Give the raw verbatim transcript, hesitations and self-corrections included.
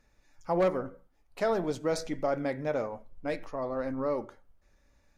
However, Kelly was rescued by Magneto, Nightcrawler, and Rogue.